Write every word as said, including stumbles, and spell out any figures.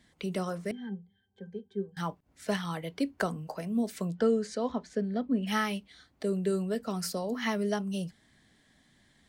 đi đôi với hành trong các trường học, và họ đã tiếp cận khoảng một phần tư số học sinh lớp mười hai, tương đương với con số hai mươi lăm nghìn.